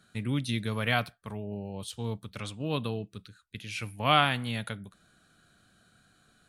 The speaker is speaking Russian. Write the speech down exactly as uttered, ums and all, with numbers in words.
люди говорят про свой опыт развода, опыт их переживания, как бы